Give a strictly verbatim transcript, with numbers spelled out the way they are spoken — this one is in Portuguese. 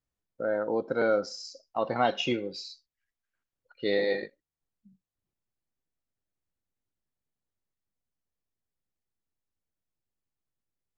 é, outras alternativas. Porque,